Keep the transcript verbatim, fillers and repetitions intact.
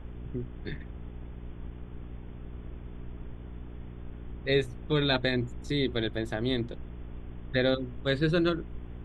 Es por la, pen- sí, por el pensamiento. Pero pues eso no,